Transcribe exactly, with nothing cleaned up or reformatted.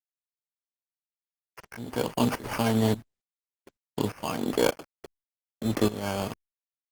And uh, once we find it, we'll find uh, the uh,